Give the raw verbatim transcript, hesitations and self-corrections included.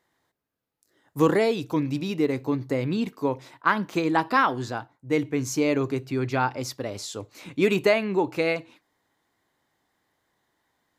Vorrei condividere con te, Mirko, anche la causa del pensiero che ti ho già espresso. Io ritengo che